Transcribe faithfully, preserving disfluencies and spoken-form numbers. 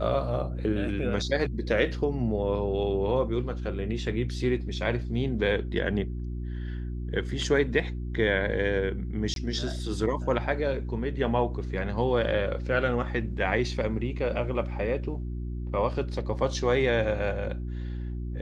اه اه ايوه. المشاهد بتاعتهم وهو وهو بيقول ما تخلينيش اجيب سيرة مش عارف مين ده يعني. في شوية ضحك، آه، مش مش لا استظراف ولا حاجة، كوميديا موقف يعني. هو آه، فعلا واحد عايش في أمريكا أغلب حياته، فواخد ثقافات شوية، آه،